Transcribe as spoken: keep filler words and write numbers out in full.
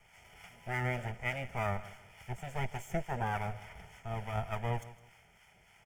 rear ends in any car. This is like the supermodel of, uh, of